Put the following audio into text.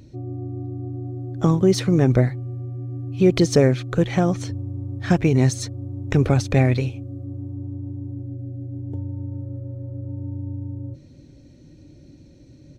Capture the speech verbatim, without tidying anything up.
Always remember, you deserve good health, happiness, and prosperity.